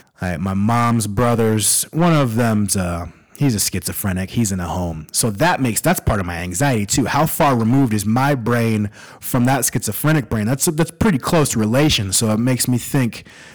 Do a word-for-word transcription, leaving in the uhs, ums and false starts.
Right, my mom's brothers, one of them's uh, he's a schizophrenic. He's in a home. So that makes, that's part of my anxiety too. How far removed is my brain from that schizophrenic brain? That's that's pretty close relation. So it makes me think